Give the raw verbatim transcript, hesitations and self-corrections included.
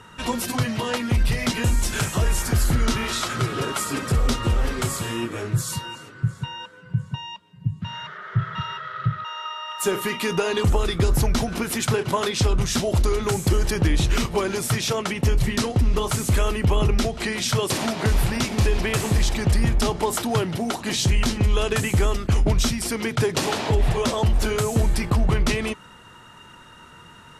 Kommst du in meine Gegend, heißt es für dich der letzte Tag deines Lebens. Zerficke deine Bodyguards und Kumpels, ich bleib panischer, du Schwuchtel und töte dich, weil es sich anbietet wie Noten, das ist Kannibalen-Mucke, ich lass Kugeln fliegen, denn während ich gedealt hab, hast du ein Buch geschrieben, lade die Gun und schieße mit der Glock auf Beamte und die Kugeln gehen in